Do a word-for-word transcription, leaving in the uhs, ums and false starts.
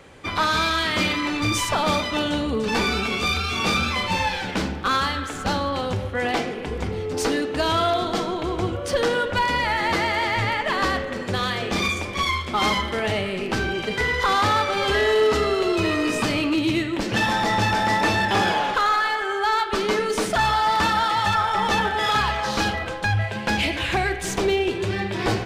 I'm so blue. I'm so afraid to go to bed at night, afraid of losing you. I love you so much, it hurts me.